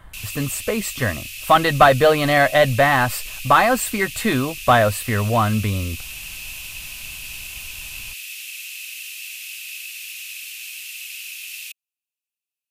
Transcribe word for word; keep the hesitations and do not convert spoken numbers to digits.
in Space Journey. Funded by billionaire Ed Bass, Biosphere two, Biosphere one being